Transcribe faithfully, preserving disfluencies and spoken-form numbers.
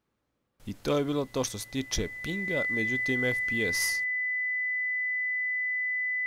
I to je bilo to što se tiče pinga, međutim F P S